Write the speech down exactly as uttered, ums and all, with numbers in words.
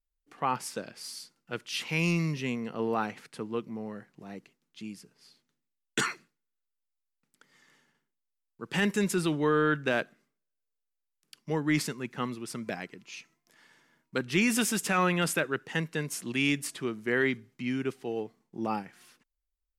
process of changing a life to look more like Jesus. Repentance is a word that more recently comes with some baggage. But Jesus is telling us that repentance leads to a very beautiful life.